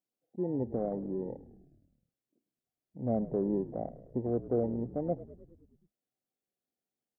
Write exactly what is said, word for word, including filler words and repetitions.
勤務とはいえ、なんというか、仕事にその、